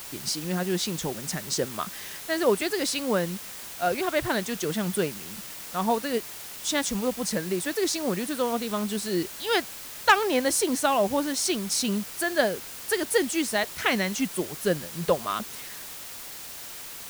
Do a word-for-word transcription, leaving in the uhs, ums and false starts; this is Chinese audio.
演戏，因为他就是性丑闻缠身嘛。但是我觉得这个新闻，呃，因为他被判了就九项罪名，然后这个现在全部都不成立，所以这个新闻我觉得最重要的地方就是，因为当年的性骚扰或是性侵，真的这个证据实在太难去佐证了，你懂吗？